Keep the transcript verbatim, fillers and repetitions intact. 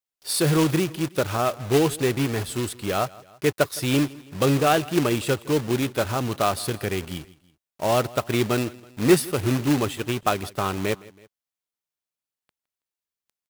سہروردی کی طرح بوس نے بھی محسوس کیا کہ تقسیم بنگال کی معیشت کو بری طرح متاثر کرے گی اور تقریباً نصف ہندو مشرقی پاکستان میں